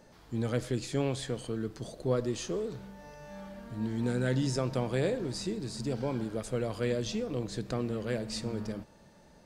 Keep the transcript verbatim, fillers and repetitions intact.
Une réflexion sur le pourquoi des choses, une, une analyse en temps réel aussi, de se dire bon, mais il va falloir réagir, donc ce temps de réaction était important.